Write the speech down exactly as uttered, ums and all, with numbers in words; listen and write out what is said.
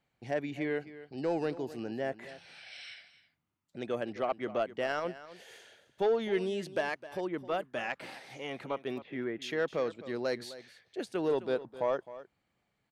heavy here, no wrinkles in the neck. And then go ahead and drop your butt down. Pull your knees back, pull your butt back, and come up into a chair pose with your legs just a little bit apart.